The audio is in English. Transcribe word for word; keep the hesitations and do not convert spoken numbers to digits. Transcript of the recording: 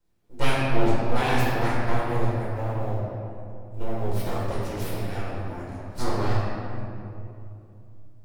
That was last like normal and my normal, normal stuff that you see now.